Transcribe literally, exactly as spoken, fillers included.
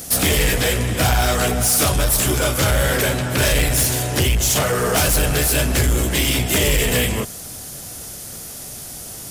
Skimming barren summits to the verdant plains, each horizon is a new beginning.